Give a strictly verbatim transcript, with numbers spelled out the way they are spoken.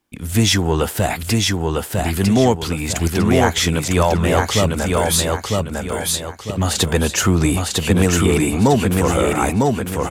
Visual effect, visual effect. Even more pleased with the reaction of the all-male club of the all-male club members. It must have been a truly humiliating moment for her.